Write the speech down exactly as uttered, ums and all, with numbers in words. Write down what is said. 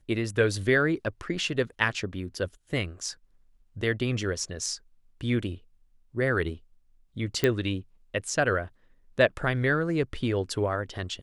It is those very appreciative attributes of things, their dangerousness, beauty, rarity, utility, et cetera, that primarily appeal to our attention.